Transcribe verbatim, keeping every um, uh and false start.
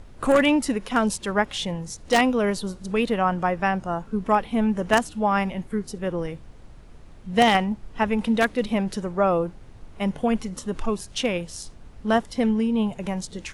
According to the Count's directions, Danglars was waited on by Vampa, who brought him the best wine and fruits of Italy. Then, having conducted him to the road, and pointed to the post-chaise, left him leaning against a tree.